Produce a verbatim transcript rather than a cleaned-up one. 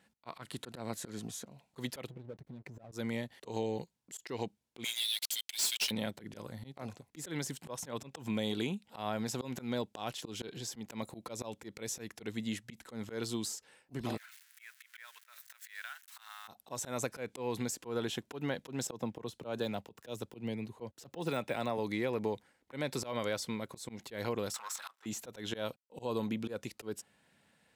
a aký to dáva celý zmysel. Vytvára to také nejaké zázemie toho, z čoho plíni presvedčenia a tak ďalej. Áno. Písali sme si vlastne o tomto v maili a mne sa veľmi ten mail páčil, že, že si mi tam ako ukázal tie presahy, ktoré vidíš Bitcoin versus Biblia. A vlastne na základe toho sme si povedali, že poďme, poďme sa o tom porozprávať aj na podcast a poďme jednoducho sa pozrieť na tie analógie, lebo pre mňa je to zaujímavé. Ja som, ako som ti aj hovoril, ja som vlastne ateista, takže ja ohľadom Biblia týchto vecí